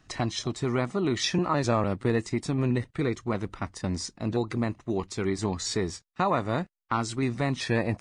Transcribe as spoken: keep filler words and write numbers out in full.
potential to revolutionize our ability to manipulate weather patterns and augment water resources. However, as we venture into